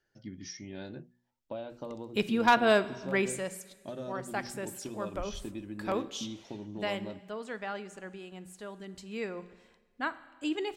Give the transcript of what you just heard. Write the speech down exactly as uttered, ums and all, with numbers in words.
gibi düşün yani. Bayağı kalabalık. If you have a racist or sexist or both coach, then those are values that are being instilled into you. Not even if